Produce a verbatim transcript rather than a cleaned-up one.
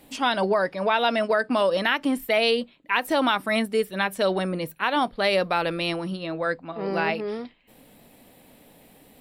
trying to work and while I'm in work mode, and I can say, I tell my friends this and I tell women this, I don't play about a man when he in work mode. Mm-hmm. Like,